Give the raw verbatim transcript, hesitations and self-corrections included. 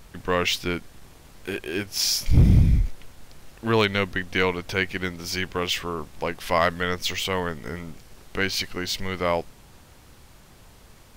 brushed it. It's really no big deal to take it into ZBrush for like five minutes or so and, and basically smooth out